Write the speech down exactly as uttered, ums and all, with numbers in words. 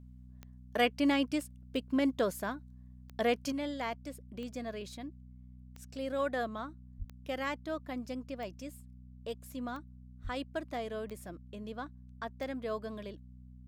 retinitis pigmentosa, retinal lattice degeneration, scleroderma, കെരാറ്റോ conjunctivitis, eczema, hyperthyroidism എന്നിവ അത്തരം രോഗങ്ങളിൽ